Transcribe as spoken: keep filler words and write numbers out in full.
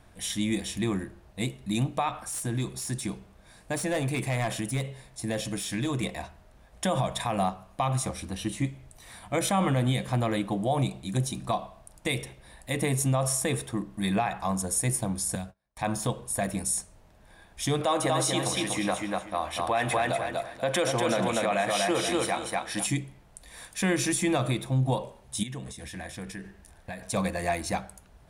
十一月十六日，哎，零八四六四九。那现在你可以看一下时间，现在是不是十六点呀？正好差了八个小时的时区。而上面呢，你也看到了一个 warning， 一个警告 ，date it is not safe to rely on the system's time zone settings。使用当前的系统时区呢，啊是不安全的。那这时候呢，你需要来设置一下时区。设置时区呢，可以通过几种形式来设置，来教给大家一下。